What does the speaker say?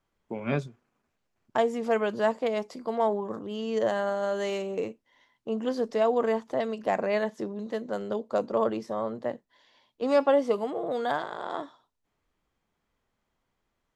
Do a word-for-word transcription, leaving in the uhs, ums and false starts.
con eso. Ay, sí, Fer, pero tú sabes que estoy como aburrida de... Incluso estoy aburrida hasta de mi carrera, estoy intentando buscar otros horizontes. Y me pareció como una...